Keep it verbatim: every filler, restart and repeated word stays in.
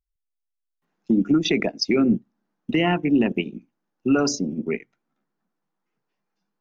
Incluye canción de Avril Lavigne, Losing Grip.